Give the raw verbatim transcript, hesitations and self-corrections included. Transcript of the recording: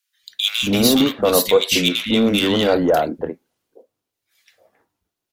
I nidi sono posti vicini gli uni agli altri.